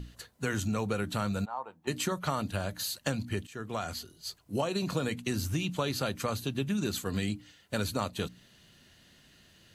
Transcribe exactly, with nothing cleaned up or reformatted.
There's no better time than now to ditch your contacts and pitch your glasses. Whiting Clinic is the place I trusted to do this for me, and it's not just